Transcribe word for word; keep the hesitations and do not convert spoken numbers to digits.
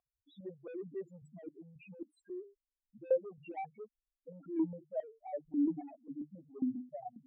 She was very business-like in the short skirt, velvet jacket, and green with that as we have with the people in the town.